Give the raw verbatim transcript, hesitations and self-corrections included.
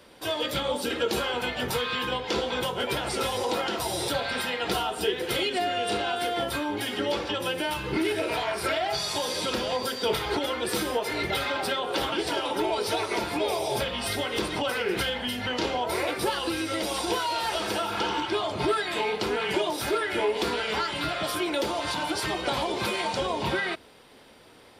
No one goes in the ground and you break it up, roll it up and pass it all around. Doctors analyze it, he's criticizing from New York, yelling out, legalize it. Fuck the law at the corner store, Everdell, Funny, Wars on the floor. Pennies, twenties, plenty, maybe even more, and probably even more. Go green, go green, go green. I ain't never seen a roach, I just smoke the whole thing. Go green.